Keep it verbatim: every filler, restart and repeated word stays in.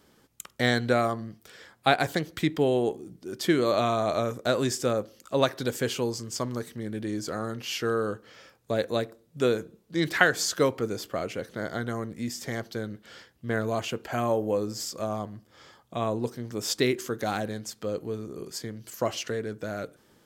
And um, I, I think people, too, uh, uh, at least uh, elected officials in some of the communities are unsure, like like the the entire scope of this project. I, I know in East Hampton, Mayor LaChapelle was um, uh, looking to the state for guidance, but was seemed frustrated that